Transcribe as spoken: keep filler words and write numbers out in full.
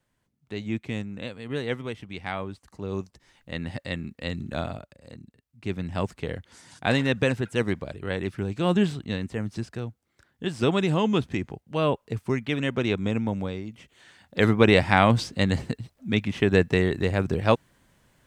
that you can. I mean, really, everybody should be housed, clothed, and and and uh, and given health care. I think that benefits everybody, right? If you're like, oh, there's you know, in San Francisco, there's so many homeless people. Well, if we're giving everybody a minimum wage, everybody a house, and making sure that they they have their health.